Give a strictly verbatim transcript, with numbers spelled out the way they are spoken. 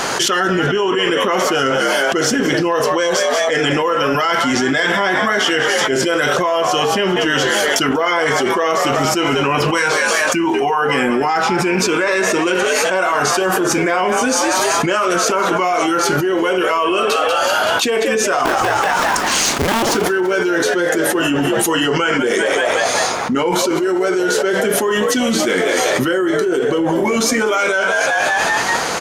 starting to build in across the Pacific Northwest and the Northern Rockies, and that high pressure is going to cause those temperatures to rise across the Pacific Northwest through Oregon and Washington. So that is to look at our surface analysis. Now let's talk about your severe weather outlook. Check this out. No severe weather expected for you for your Monday. No severe weather expected for your Tuesday. Very good, but we will see a lot of